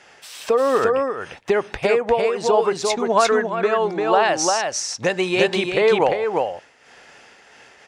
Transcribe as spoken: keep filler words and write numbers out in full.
Third, Third their payroll, their payroll is over two hundred mil less, less than the Yankee, than the Yankee payroll. payroll.